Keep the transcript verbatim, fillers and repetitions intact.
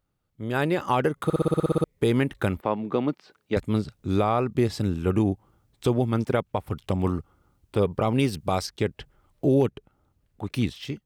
میانہِ آرڈرُٕ خٲطرٕ چھِ پیمیٚنٹ کنفٔرم گٔمٕژ یتھ مَنٛز لال بیسن لٔڈّوٗ، ژٔووُہ منٛترٛا پَفڈ توٚمُل تہٕ برٛاونیٖز باسکٮ۪ٹ اوٹ کُکیٖز چِھ؟